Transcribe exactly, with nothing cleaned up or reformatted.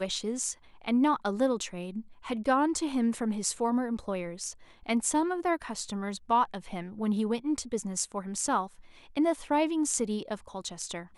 wishes, and not a little trade, had gone to him from his former employers, and some of their customers bought of him when he went into business for himself in the thriving city of Colchester.